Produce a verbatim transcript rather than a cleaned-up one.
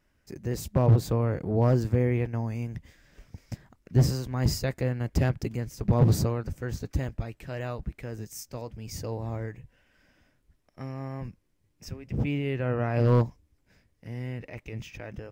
This Bulbasaur was very annoying. This is my second attempt against the Bulbasaur. The first attempt I cut out because it stalled me so hard. Um, so we defeated our rival, and Ekans tried to